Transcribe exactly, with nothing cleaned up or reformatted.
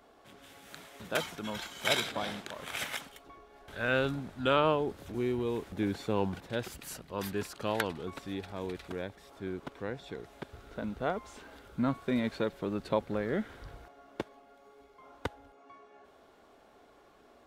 That's the most satisfying part. And now we will do some tests on this column and see how it reacts to pressure. ten taps, nothing except for the top layer.